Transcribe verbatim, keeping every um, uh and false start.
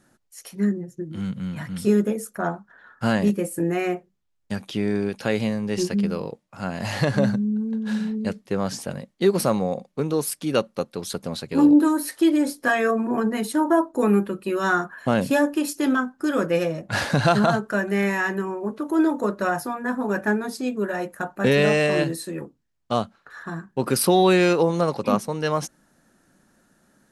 好きなんですね。うんうんうん。野球ですか？はい。いいですね。野球大変でしたけうん。ど、はうーい。やっん。てましたね。ゆうこさんも運動好きだったっておっしゃってましたけど、運動好きでしたよ。もうね、小学校の時ははい。日焼けして真っ黒で、なんかね、あの、男の子と遊んだ方が楽しいぐらい活発だったんでえー、すよ。あ、は僕そういう女の子と遊んでました。